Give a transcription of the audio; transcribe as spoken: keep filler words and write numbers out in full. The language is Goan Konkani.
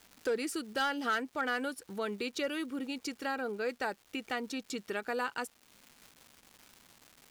तरी सुद्दां ल्हानपणानूच वणटीचेरूय भुरगीं चित्रां रंगयतात ती तांची चित्रकला आस